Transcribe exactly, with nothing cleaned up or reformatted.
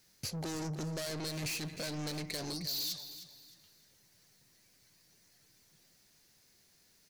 of gold to buy many sheep and many camels.